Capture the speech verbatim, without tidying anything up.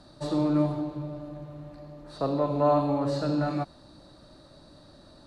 رسوله صلى الله وسلم